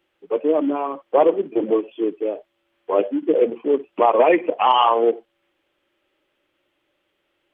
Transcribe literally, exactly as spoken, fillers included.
But vana vari kudemonstrata vachiita enforce marights avo.